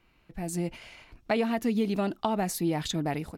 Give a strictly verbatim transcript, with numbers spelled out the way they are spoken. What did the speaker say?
پزه و یا حتی یه لیوان آب از توی یخچال برای خود